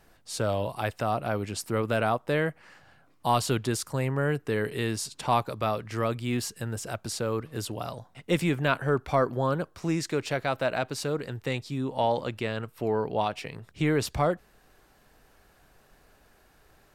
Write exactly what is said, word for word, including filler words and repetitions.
So I thought I would just throw that out there. Also, disclaimer, there is talk about drug use in this episode as well. If you have not heard part one, please go check out that episode, and thank you all again for watching. Here is part